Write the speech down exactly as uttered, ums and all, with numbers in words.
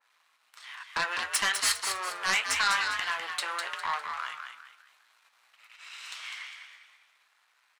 I would attend school nighttime and I would do it online.